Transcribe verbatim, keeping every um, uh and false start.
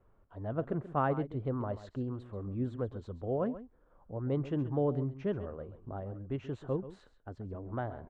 I never confided to him my schemes for amusement as a boy, or mentioned more than generally my ambitious hopes as a young man.